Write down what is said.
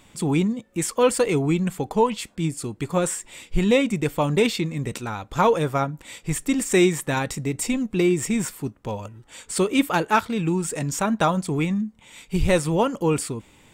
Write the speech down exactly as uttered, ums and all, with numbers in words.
This win is also a win for Coach Pitso because he laid the foundation in the club. However, he still says that the team plays his football. So if Al Ahly lose and Sundowns win, he has won also.